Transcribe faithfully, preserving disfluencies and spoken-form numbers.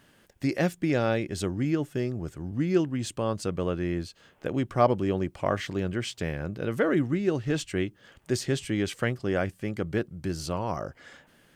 The F B I is a real thing with real responsibilities that we probably only partially understand, and a very real history. This history is, frankly, I think, a bit bizarre.